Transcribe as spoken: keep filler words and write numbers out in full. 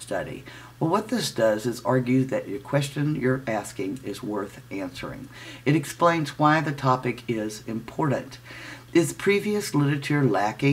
study. Well, what this does is argue that the question you're asking is worth answering. It explains why the topic is important. Is previous literature lacking?